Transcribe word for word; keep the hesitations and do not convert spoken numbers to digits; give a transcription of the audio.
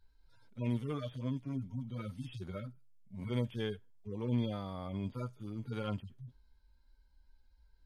La nivelul așa numitului grup de la Visegrad, în vreme ce Polonia a anunțat încă de la început